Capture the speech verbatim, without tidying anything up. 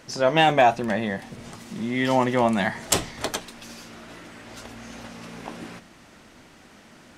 This is our man bathroom right here. You don't want to go in there.